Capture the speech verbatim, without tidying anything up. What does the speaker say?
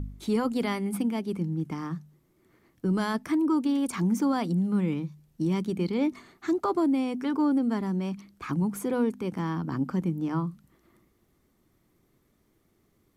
기억이란 생각이 듭니다. 음악 한 곡이 장소와 인물, 이야기들을 한꺼번에 끌고 오는 바람에 당혹스러울 때가 많거든요.